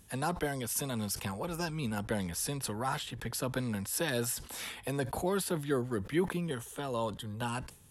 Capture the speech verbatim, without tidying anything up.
and not bearing a sin on his account. What does that mean, not bearing a sin? So Rashi picks up in it and says, in the course of your rebuking your fellow, do not